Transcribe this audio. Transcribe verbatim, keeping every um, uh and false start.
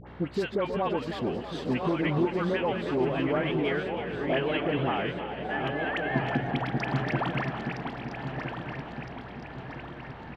We just got public schools, including Hoover Middle School and right here at Lincoln High.